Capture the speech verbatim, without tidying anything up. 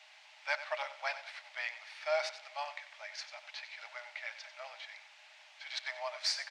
Their product went from being the first in the marketplace for that particular wound care technology to just being one of six